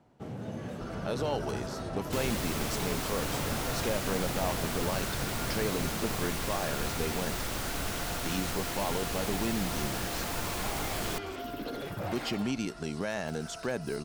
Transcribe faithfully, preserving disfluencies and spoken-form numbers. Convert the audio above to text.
As always, the flame demons came first, scattering about with delight, trailing flickering fire as they went. These were followed by the wind demons, which immediately ran and spread their